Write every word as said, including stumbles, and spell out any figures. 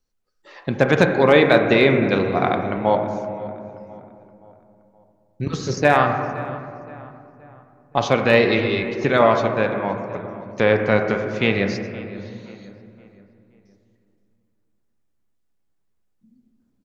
انت بيتك قريب قد ايه من ال- من الموقف؟ نص ساعة؟ عشر دقايق ايه كتير قوي، عشر دقايق الموقف ده. ت- ت- ت- فين يا اسطى؟